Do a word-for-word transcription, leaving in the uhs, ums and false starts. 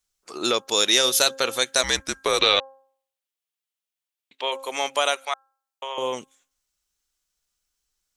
Lo podría usar perfectamente para, tipo, como para cuando